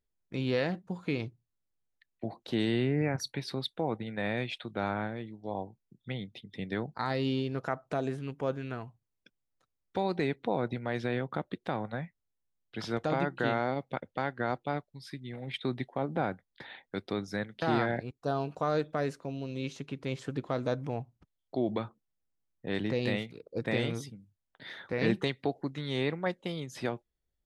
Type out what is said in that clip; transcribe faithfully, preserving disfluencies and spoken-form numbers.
E é por quê? Porque as pessoas podem, né, estudar igualmente, entendeu? Aí no capitalismo não pode, não. Poder pode, mas aí é o capital, né? Precisa Capital de quê? pagar, pa- pagar para conseguir um estudo de qualidade. Eu estou dizendo que Tá, é então qual é o país comunista que tem estudo de qualidade bom? Cuba. Que Ele tem, tem, tem tem, sim. Ele tem? tem pouco dinheiro, mas tem, sim, ó,